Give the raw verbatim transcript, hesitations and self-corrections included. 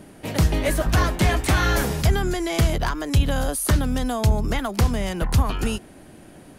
It's about damn time. In a minute, I'ma need a sentimental man or woman to pump me.